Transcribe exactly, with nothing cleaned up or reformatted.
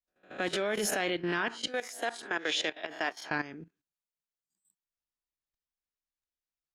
Bajor decided not to accept membership at that time.